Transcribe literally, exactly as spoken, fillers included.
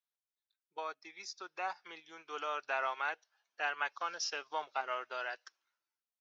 با دویست و ده میلیون دلار درآمد در مکان سوم قرار دارد.